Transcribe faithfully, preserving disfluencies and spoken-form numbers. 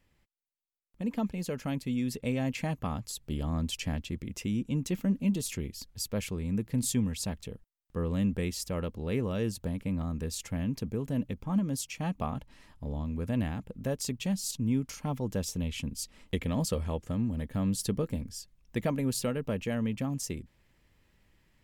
Many companies are trying to use A I chatbots beyond ChatGPT in different industries, especially in the consumer sector. Berlin-based startup Layla is banking on this trend to build an eponymous chatbot along with an app that suggests new travel destinations. It can also help them when it comes to bookings. The company was started by Jeremy Johnseed.